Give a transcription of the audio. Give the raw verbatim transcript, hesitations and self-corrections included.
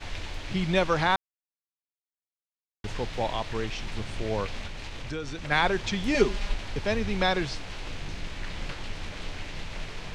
he never had football operations before. Does it matter to you? If anything matters